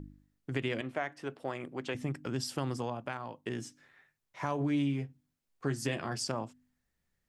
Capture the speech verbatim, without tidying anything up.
video. In fact, to the point, which I think this film is a lot about, is how we present ourselves.